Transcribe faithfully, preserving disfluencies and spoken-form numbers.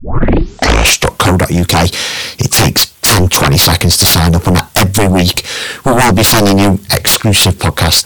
dot co dot uk. It takes ten to twenty seconds to sign up, and every week we will be sending you exclusive podcasts